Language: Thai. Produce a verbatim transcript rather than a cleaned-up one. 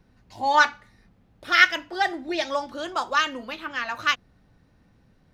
ถอดพากันเปื้อนเหวี่ยงลงพื้นบอกว่าหนูไม่ทำงานแล้วค่ะ